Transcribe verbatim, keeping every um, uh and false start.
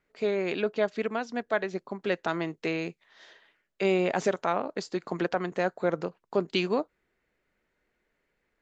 Que lo que afirmas me parece completamente eh, acertado, estoy completamente de acuerdo contigo.